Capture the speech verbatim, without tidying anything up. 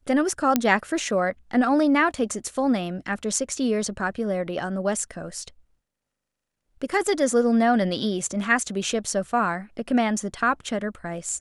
Then it was called Jack for short, and only now takes its full name after sixty years of popularity on the West Coast. Because it is little known in the East and has to be shipped so far, it commands the top cheddar price.